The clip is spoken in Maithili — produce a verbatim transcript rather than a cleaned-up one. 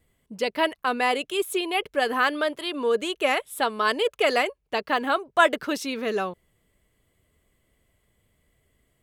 जखन अमेरिकी सीनेट प्रधानमंत्री मोदीकेँ सम्मानित कयलनि तखन हम बड्ड खुसी भेलहुँ।